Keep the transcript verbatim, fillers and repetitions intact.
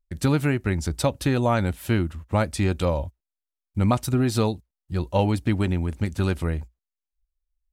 Delivery brings a top-tier line of food right to your door. No matter the result, you'll always be winning with McDelivery.